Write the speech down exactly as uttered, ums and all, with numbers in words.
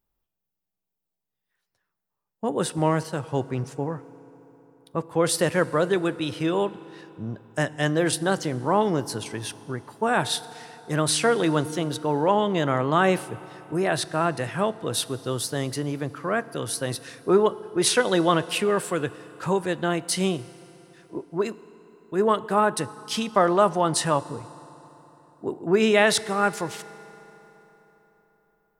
What was Martha hoping for? Of course, that her brother would be healed, and there's nothing wrong with this request. You know, certainly when things go wrong in our life, we ask God to help us with those things and even correct those things. We, we certainly want a cure for the covid nineteen. We, we want God to keep our loved ones healthy. We ask God for